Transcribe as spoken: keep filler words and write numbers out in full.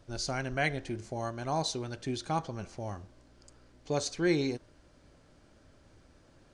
in the sign and magnitude form and also in the two's complement form. Plus three